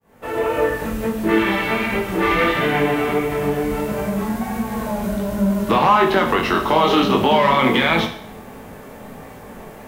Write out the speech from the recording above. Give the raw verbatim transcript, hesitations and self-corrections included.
The high temperature causes the boron gas